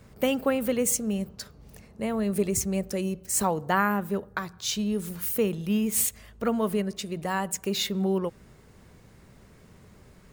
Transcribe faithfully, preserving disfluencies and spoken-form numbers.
tem com o envelhecimento, né? Um envelhecimento aí saudável, ativo, feliz, promovendo atividades que estimulam